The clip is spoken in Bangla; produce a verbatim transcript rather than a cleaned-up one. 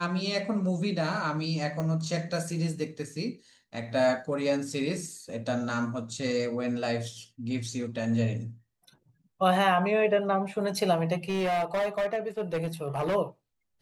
আমি এখন মুভি না, আমি এখন হচ্ছে একটা সিরিজ দেখতেছি, একটা কোরিয়ান সিরিজ। এটার নাম হচ্ছে when life gives you tangerine. ও হ্যাঁ, আমিও এটার নাম শুনেছিলাম। এটা কি আহ, কয় কয়টা এপিসোড দেখেছো? ভালো?